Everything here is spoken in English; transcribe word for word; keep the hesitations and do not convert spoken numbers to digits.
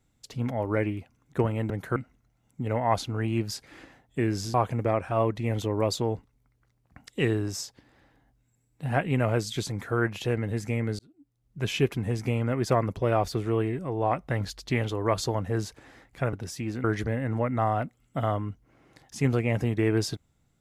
team already going into Vancouver. You know, Austin Reeves is talking about how D'Angelo Russell is, you know, has just encouraged him, and his game is, the shift in his game that we saw in the playoffs was really a lot thanks to D'Angelo Russell and his kind of the season encouragement and whatnot. Um, seems like Anthony Davis